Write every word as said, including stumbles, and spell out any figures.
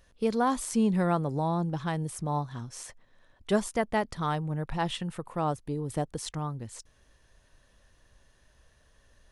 He had last seen her on the lawn behind the small house, just at that time when her passion for Crosby was at the strongest.